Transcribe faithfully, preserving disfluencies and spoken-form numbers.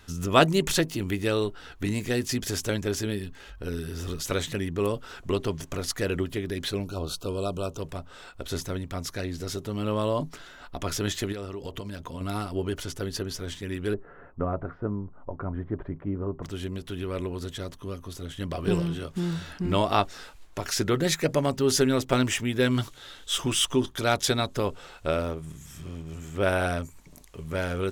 Dva dny předtím viděl vynikající představení, které se mi e, strašně líbilo. Bylo to v pražské Redutě, kde Ypsilonka hostovala, byla to pa, představení Pánská jízda se to jmenovalo. A pak jsem ještě viděl hru O tom, jak ona, a obě představení se mi strašně líbily. No a tak jsem okamžitě přikývil, protože mě to divadlo od začátku jako strašně bavilo. Mm, že? Mm, mm. No a pak si do dneška pamatuju, jsem měl s panem Šmídem schůzku krátce na to ve, ve